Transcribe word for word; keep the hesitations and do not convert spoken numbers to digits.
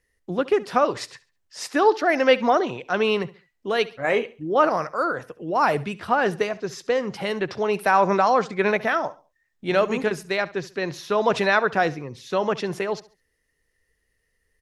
look at Toast, still trying to make money. I mean, like, right? What on earth? Why? Because they have to spend ten to twenty thousand dollars to get an account. You know, mm-hmm. because they have to spend so much in advertising and so much in sales.